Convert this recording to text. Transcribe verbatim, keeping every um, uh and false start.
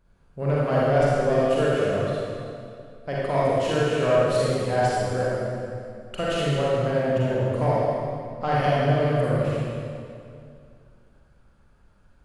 one of my best beloved churchyards. I call the churchyard of Saint Castlereagh, touching what the men in general call, I have no information.